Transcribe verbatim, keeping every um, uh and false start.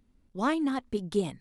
Why not begin